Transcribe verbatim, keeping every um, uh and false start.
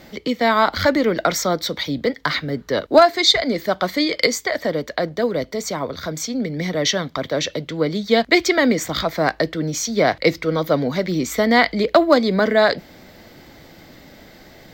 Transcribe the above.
الإذاعة خبير الأرصاد صبحي بن أحمد. وفي الشأن الثقافي، استأثرت الدورة التاسعة والخمسين من مهرجان قرطاج الدولية باهتمام الصحافة التونسية، إذ تنظم هذه السنة لأول مرة